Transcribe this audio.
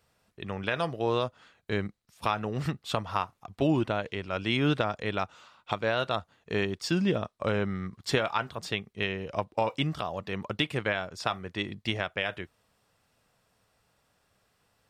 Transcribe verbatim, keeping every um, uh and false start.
nogle landområder øh, fra nogen, som har boet der, eller levet der, eller har været der øh, tidligere, øh, til andre ting, øh, og, og inddrage dem. Og det kan være sammen med det, de her bæredygtige.